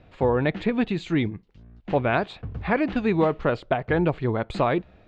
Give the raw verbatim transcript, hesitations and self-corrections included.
for an activity stream. For that, head into the WordPress backend of your website